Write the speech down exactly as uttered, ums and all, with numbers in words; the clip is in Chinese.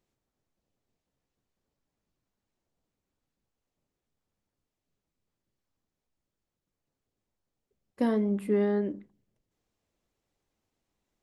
感觉